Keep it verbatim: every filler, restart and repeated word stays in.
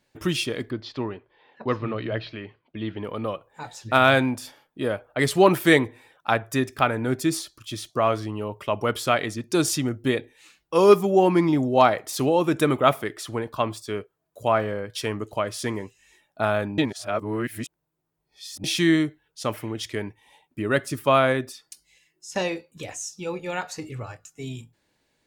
appreciate a good story, Absolutely. Whether or not you actually believe in it or not. Absolutely. And yeah, I guess one thing I did kind of notice, just browsing your club website, is it does seem a bit overwhelmingly white. So what are the demographics when it comes to choir, chamber choir singing? And issue, something which can be rectified. So yes, you're you're absolutely right. The